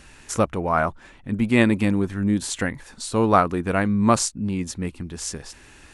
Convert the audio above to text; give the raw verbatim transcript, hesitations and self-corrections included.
slept a while, and began again with renewed strength, so loudly that I must needs make him desist.